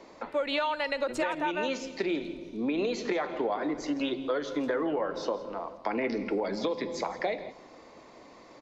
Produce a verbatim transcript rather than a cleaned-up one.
Dhe ministri, ministri aktual, i cili është i nderuar sot në panelin tuaj, zoti Cakaj,